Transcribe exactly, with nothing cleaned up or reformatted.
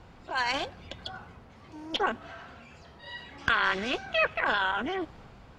왜? 아니, 그게 아니.